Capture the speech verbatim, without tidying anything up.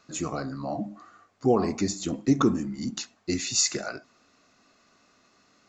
naturellement pour les questions économiques et fiscales.